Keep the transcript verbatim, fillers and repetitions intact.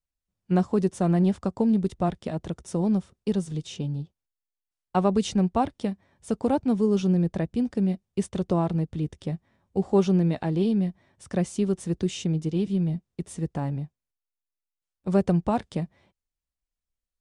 Находится она не в каком-нибудь парке аттракционов и развлечений, а в обычном парке с аккуратно выложенными тропинками из тротуарной плитки, ухоженными аллеями с красиво цветущими деревьями и цветами. В этом парке